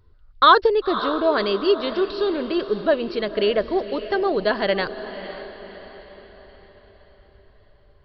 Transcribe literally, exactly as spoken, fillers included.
ఆధునిక జూడో అనేది జుజుట్సు నుండి ఉద్భవించిన క్రీడకు ఉత్తమ ఉదాహరణ.